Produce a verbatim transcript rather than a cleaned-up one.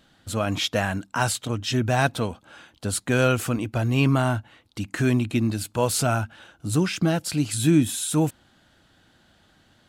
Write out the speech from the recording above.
So ein Stern, Astro Gilberto, das Girl von Ipanema, die Königin des Bossa, so schmerzlich süß, so